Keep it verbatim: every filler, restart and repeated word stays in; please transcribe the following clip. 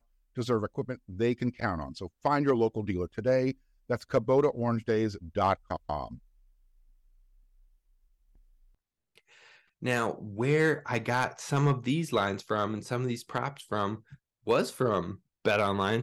deserve equipment they can count on. So find your local dealer today. That's Kubota Orange Days dot com. Now, where I got some of these lines from and some of these props from was from BetOnline.